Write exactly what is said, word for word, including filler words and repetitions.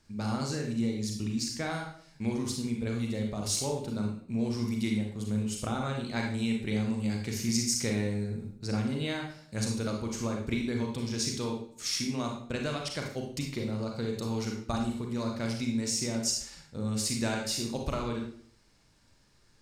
báze, vidia ich zblízka, môžu s nimi prehodiť aj pár slov, teda môžu vidieť nejakú zmenu správaní, ak nie je priamo nejaké fyzické zranenia. Ja som teda počul aj príbeh o tom, že si to všimla predavačka v optike na základe toho, že pani chodila každý mesiac uh, si dať opravovať